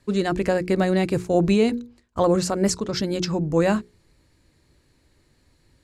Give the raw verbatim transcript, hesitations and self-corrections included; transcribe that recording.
ľudí napríklad, keď majú nejaké fóbie, alebo že sa neskutočne niečoho boja,